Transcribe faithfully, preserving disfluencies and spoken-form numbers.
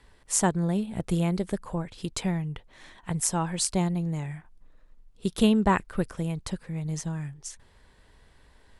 Suddenly, at the end of the court, he turned and saw her standing there. He came back quickly and took her in his arms.